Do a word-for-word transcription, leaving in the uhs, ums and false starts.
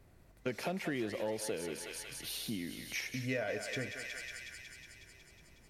The country is also huge. Yeah, it's just...